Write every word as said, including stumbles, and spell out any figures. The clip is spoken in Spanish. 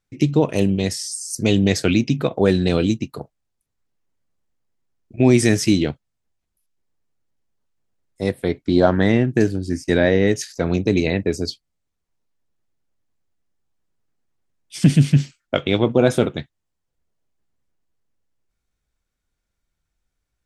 el, mes, el mesolítico o el neolítico? Muy sencillo. Efectivamente, eso si hiciera eso, está muy inteligente, eso es. Para mí fue pura suerte.